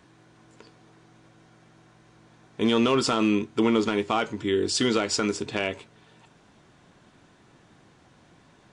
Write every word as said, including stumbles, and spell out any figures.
And you'll notice on the Windows ninety-five computer, as soon as I send this attack,